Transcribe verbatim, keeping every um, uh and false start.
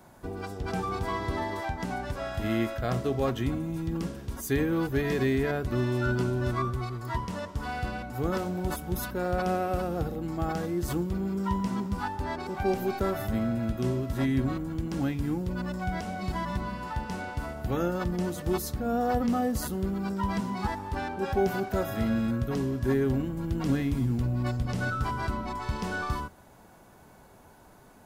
Ricardo Bodinho, seu vereador. Vamos buscar mais um. O povo tá vindo de um em um. Vamos buscar mais um. O povo tá vindo de um em um.